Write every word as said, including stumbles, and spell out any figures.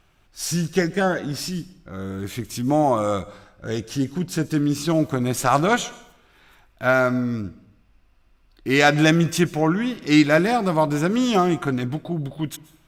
Si quelqu'un ici, euh, effectivement, euh, euh, qui écoute cette émission connaît Sardoche, euh, et a de l'amitié pour lui, et il a l'air d'avoir des amis, hein, il connaît beaucoup, beaucoup de